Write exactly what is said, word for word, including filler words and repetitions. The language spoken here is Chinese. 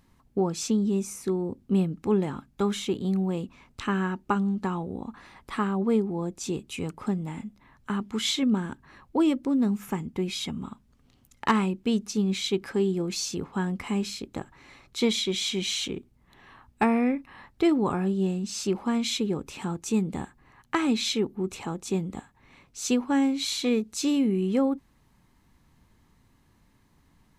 我信耶稣，免不了都是因为他帮到我，他为我解决困难啊，不是吗？我也不能反对什么。爱毕竟是可以由喜欢开始的，这是事实。而对我而言，喜欢是有条件的，爱是无条件的。喜欢是基于优